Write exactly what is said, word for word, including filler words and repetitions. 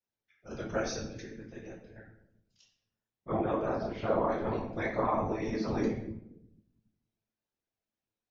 the depressivity that they get there. Oh no, that's a show I don't think I'll easily